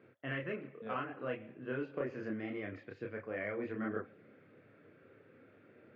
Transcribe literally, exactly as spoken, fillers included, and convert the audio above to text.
And I think, yeah. on like those places in Manayunk specifically, I always remember